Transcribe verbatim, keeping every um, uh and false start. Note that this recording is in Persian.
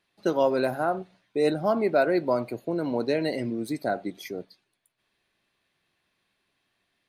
قابل حمل به الهامی برای بانک خون مدرن امروزی تبدیل شد.